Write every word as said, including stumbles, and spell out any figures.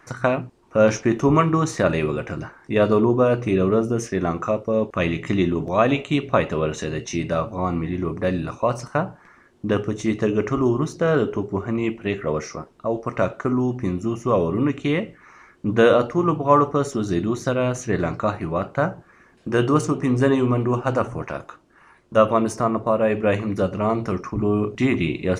څخه په شپېتو منډو سیالۍ وګټله. یاده لوبه تېره ورځ د سریلانکا په پایلیکلي لوبغالي کې پای ته ورسېده چې د افغان ملي لوبډلې لخوا څخه د پچې تر ګټلو وروسته د توپوهنې پرېکړه وشوه او په ټاکلو پنځوسو اورونو کې د اتو لوبغاړو په سوځېدو سره سریلانکا هېواد ته د دوه سوه پنځه نوي منډو هدف وټاکه. د افغانستان لپاره ابراهیم ځدران تر ټولو ډېرې یا